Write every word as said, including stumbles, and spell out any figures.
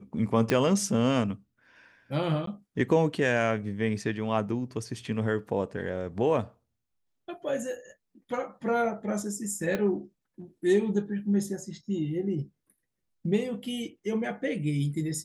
enquanto ia lançando. Aham. E como que é a vivência de um adulto assistindo Harry Potter? É boa? Rapaz, é, pra, pra, pra ser sincero, eu depois que comecei a assistir ele, meio que eu me apeguei, entendeu?